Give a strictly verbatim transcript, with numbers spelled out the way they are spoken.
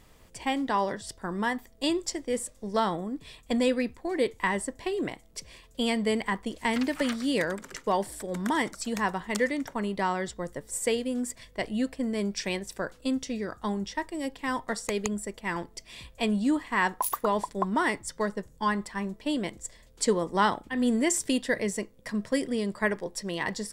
ten dollars per month into this loan, and they report it as a payment. And then at the end of a year, twelve full months, you have one hundred twenty dollars worth of savings that you can then transfer into your own checking account or savings account, and you have twelve full months worth of on-time payments to a loan. I mean, this feature is completely incredible to me. I just